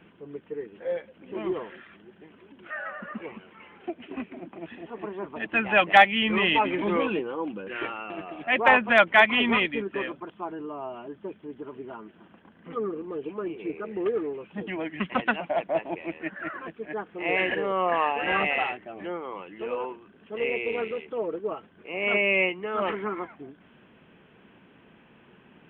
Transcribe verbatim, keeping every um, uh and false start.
Non mi credi? Eh, io. E te sei un caghinini. Non e te sei un caghinini. Per fare la, il test di gravidanza. Non lo manco mai in città, io non lo so. Eh no, eh, no, io... Sono andato dal dottore, guarda. Eh no.